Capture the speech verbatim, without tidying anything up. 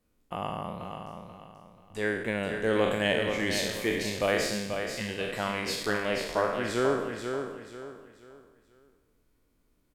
Um, they're gonna they're looking at introducing fifteen bison into the county's Spring Lake Park Reserve.